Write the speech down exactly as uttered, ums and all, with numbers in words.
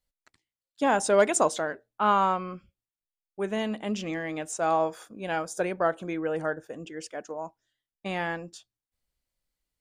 Yeah, so I guess I'll start. Um, within engineering itself, you know, study abroad can be really hard to fit into your schedule. And